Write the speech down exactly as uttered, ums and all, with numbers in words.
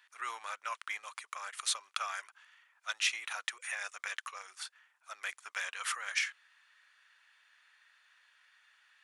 The room had not been occupied for some time, and she'd had to air the bedclothes and make the bed afresh.